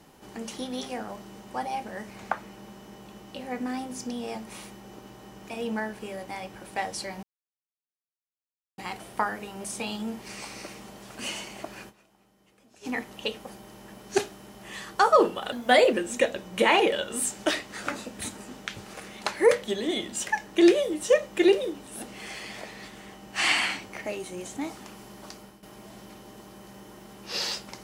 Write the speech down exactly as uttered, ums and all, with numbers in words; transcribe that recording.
on T V or whatever, it reminds me of Eddie Murphy, the Nutty Professor, and that farting scene at the dinner table. Oh, my baby's got gas. Hercules, Hercules, Hercules. Crazy, isn't it?